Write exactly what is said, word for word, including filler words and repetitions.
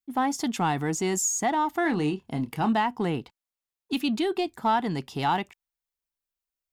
advice to drivers is set off early and come back late. If you do get caught in the chaotic